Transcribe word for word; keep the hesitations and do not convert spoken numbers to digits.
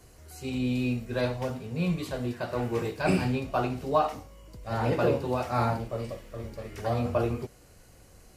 si Greyhound ini bisa dikategorikan anjing paling tua. Nah, anjing paling tua. Ah, anjing paling paling paling tua. Anjing paling tua.